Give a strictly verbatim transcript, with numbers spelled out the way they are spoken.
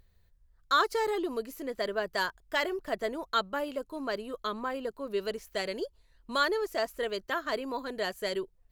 ఆచారాలు ముగిసిన తరువాత, కరం కథను అబ్బాయిలకు మరియు అమ్మాయిలకు వివరిస్తారని మానవ శాస్త్రవేత్త హరి మోహన్ రాశారు.